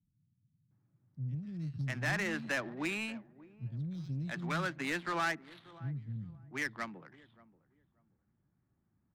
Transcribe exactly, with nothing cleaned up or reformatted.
And that is that we, as well as the Israelites, we are grumblers.